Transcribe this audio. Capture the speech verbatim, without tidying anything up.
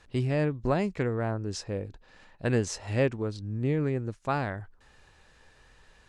He had a blanket around his head, and his head was nearly in the fire.